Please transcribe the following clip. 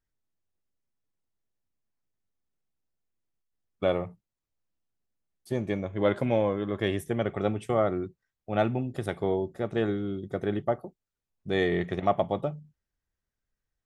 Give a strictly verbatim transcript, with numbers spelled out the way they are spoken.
Claro, sí entiendo. Igual como lo que dijiste me recuerda mucho al un álbum que sacó Catriel, Catriel y Paco, de, que se llama Papota.